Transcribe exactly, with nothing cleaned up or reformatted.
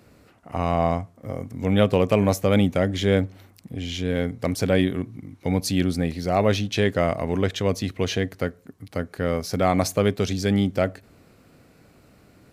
A on měl to letadlo nastavený tak, že, že tam se dají pomocí různých závažíček a, a odlehčovacích plošek, tak, tak se dá nastavit to řízení tak,